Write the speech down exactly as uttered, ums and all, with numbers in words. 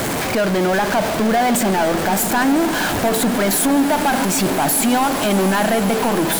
que ordenó la captura del senador Castaño por su presunta participación en una red de corrupción